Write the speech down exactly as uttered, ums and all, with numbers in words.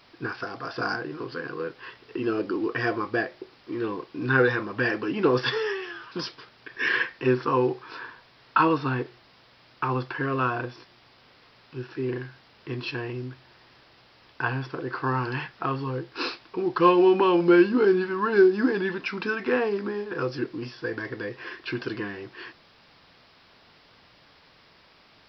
not side by side, you know what I'm saying, but, you know, have my back, you know, not really have my back, but, you know what I'm saying. And so, I was like, I was paralyzed with fear and shame. I started crying. I was like, I'm gonna call my mama, man. You ain't even real. You ain't even true to the game, man. That was what we used to say back in the day, true to the game.